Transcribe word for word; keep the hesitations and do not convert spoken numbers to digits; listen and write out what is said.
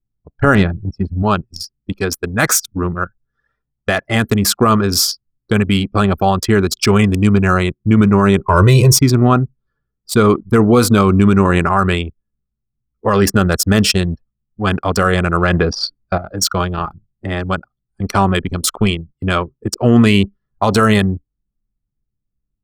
Hyperion in season one is because the next rumor that Anthony Scrum is going to be playing a volunteer that's joining the Numenorian, Numenorian army in season one. So there was no Numenorian army, or at least none that's mentioned, when Aldarion and Arendis uh, is going on, and when and Calamay becomes queen. You know, it's only Aldarion